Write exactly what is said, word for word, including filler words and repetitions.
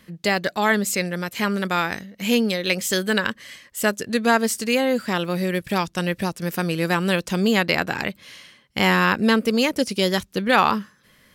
dead arm syndrome, att händerna bara hänger längs sidorna. Så att du behöver studera dig själv och hur du pratar när du pratar med familj och vänner och ta med det där. Eh, Mentimeter tycker jag är jättebra.